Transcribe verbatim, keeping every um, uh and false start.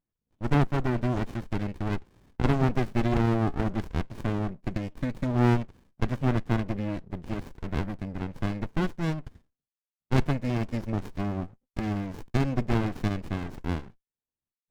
without further ado, let's just get into it. I don't want this video or this episode to be too, too long. I just want to kind of give you the gist of everything that I'm saying. The first thing I think the Yankees must do is end the Gary Sanchez era.